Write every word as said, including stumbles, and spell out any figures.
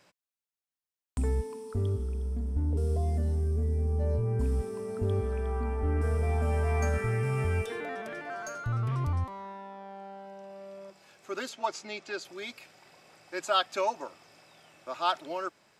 For this What's Neat this week, it's October. The hot winter